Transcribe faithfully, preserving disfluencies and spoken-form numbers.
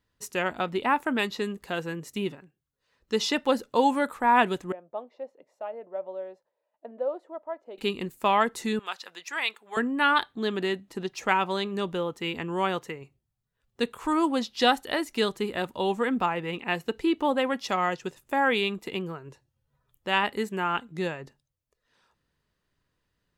sister of the aforementioned cousin Stephen. The ship was overcrowded with rambunctious, excited revelers, and those who were partaking in far too much of the drink were not limited to the traveling nobility and royalty. The crew was just as guilty of over-imbibing as the people they were charged with ferrying to England. That is not good.